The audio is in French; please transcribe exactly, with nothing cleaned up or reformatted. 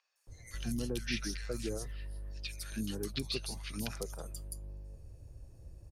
Une maladie de Chagas, une maladie potentiellement fatale.